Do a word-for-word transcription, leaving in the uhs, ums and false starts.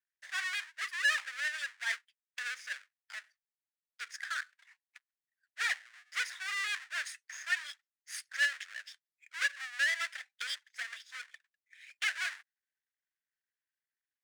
It's not really like anything of its kind. Well, this homemade was pretty strange looking. It looked more like an ape than a human. It was